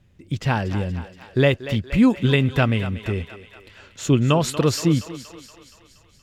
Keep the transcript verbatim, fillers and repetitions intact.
Italian, letti più lentamente sul nostro sito